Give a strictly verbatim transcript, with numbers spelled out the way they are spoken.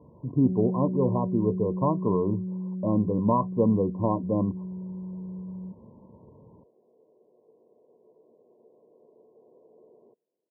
people aren't real happy with their conquerors, and they mock them, they taunt them.